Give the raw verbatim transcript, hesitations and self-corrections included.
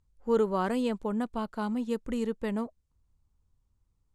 ஒரு வாரம் என் பொண்ண பாக்காம எப்படி இருப்பேனோ?